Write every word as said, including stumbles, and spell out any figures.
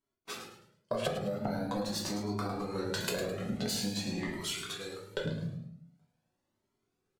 After that, I got a stable government again. The city was reclaimed.